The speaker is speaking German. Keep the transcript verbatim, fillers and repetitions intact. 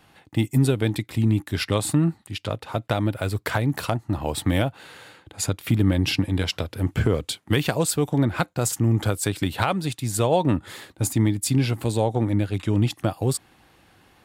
die insolvente Klinik geschlossen. Die Stadt hat damit also kein Krankenhaus mehr. Das hat viele Menschen in der Stadt empört. Welche Auswirkungen hat das nun tatsächlich? Haben sich die Sorgen, dass die medizinische Versorgung in der Region nicht mehr aus